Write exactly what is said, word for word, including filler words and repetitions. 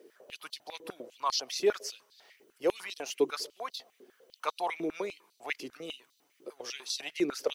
эту теплоту в нашем сердце, я уверен, что Господь, которому мы в эти дни уже середины страданий